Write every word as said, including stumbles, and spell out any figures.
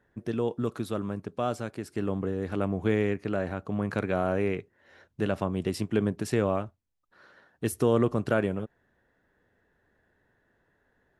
lo, lo que usualmente pasa, que es que el hombre deja a la mujer, que la deja como encargada de, de la familia y simplemente se va. Es todo lo contrario, ¿no?